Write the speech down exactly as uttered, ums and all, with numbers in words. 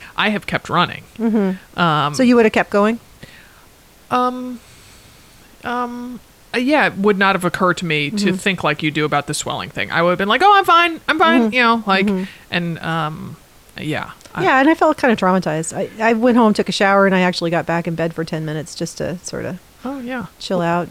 I have kept running. Mm-hmm. Um, so you would have kept going? Um, um, yeah, it would not have occurred to me mm-hmm. to think like you do about the swelling thing. I would have been like, oh, I'm fine. I'm fine. Mm-hmm. You know, like, mm-hmm. and, um, yeah. I, yeah. And I felt kind of traumatized. I, I went home, took a shower, and I actually got back in bed for ten minutes just to sort of oh yeah chill out.